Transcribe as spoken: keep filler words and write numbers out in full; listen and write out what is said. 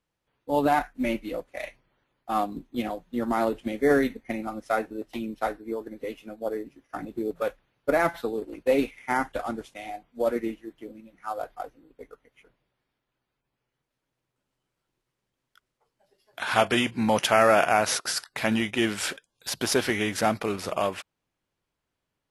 well, that may be okay. Um, you know, your mileage may vary depending on the size of the team, size of the organization, and what it is you're trying to do. But, but absolutely, they have to understand what it is you're doing and how that ties into the bigger picture. Habib Motara asks, can you give specific examples of